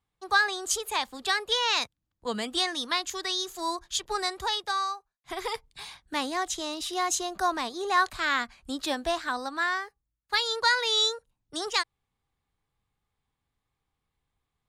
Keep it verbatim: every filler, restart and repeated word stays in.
欢迎光临七彩服装店，我们店里卖出的衣服是不能退的哦。买药前需要先购买医疗卡，你准备好了吗？欢迎光临，您长。